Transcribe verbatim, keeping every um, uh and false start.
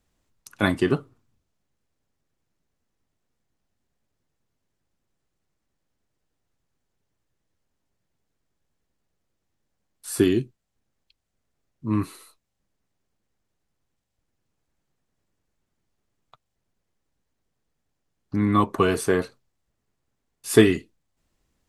Tranquilo. Sí. Mm, no puede ser. Sí.